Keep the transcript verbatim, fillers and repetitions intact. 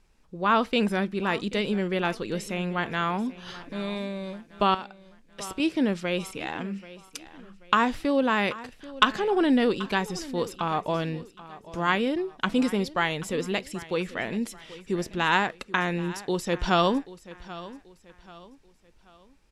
wow things, and I'd be like, you don't even realize what you're saying right now. Mm. But speaking of race, yeah, I feel like I kind of want to know what you guys' thoughts are on Brian. I think his name is Brian. So it was Lexi's boyfriend who was black, and also Pearl.